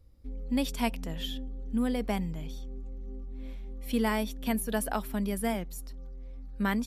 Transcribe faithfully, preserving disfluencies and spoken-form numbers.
Nicht hektisch, nur lebendig. Vielleicht kennst du das auch von dir selbst. Manchmal